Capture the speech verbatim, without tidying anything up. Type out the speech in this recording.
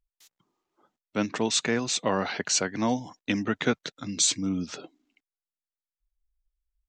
Ventral scales are hexagonal, imbricate and smooth.